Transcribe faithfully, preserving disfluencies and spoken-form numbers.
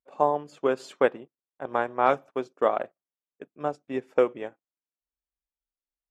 palms were sweaty, and my mouth was dry. It must be a phobia.